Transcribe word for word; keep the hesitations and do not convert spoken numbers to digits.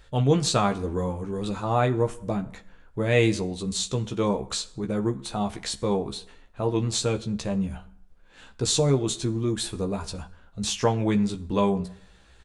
On one side of the road rose a high, rough bank, where hazels and stunted oaks, with their roots half exposed, held uncertain tenure. The soil was too loose for the latter, and strong winds had blown.